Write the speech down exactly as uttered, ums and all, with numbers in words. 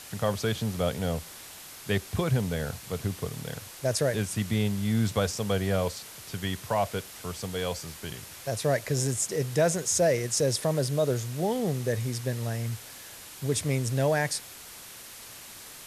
in conversations about, you know, they put him there, but who put him there? That's right. Is he being used by somebody else to be prophet for somebody else's being? That's right, because it's it doesn't say. It says from his mother's womb that he's been lame, which means no acts